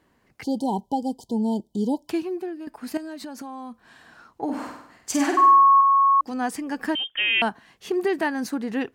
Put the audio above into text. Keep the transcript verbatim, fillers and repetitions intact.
그래도 아빠가 그동안 이렇게 힘들게 고생하셔서 오, 제 하구나 생각하니까 힘들다는 소리를